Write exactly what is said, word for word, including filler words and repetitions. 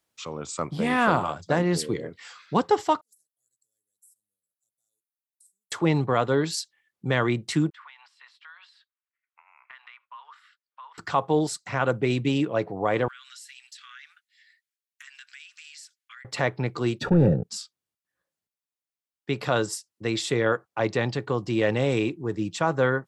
or something. Yeah, that is period. Weird. What the fuck? Twin brothers married two twin sisters, and they both both couples had a baby like right around the same time, and the babies are technically twins because they share identical D N A with each other,